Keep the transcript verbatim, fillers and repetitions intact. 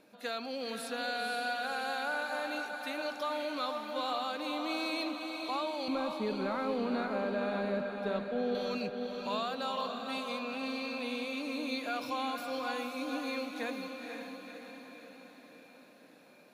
كموسى أن ائت القوم الظالمين قوم فرعون ألا يتقون قال رب إني أخاف أن يكذبون